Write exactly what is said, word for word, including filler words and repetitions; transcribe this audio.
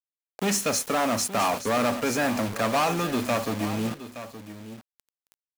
Questa strana statua rappresenta un cavallo dotato di un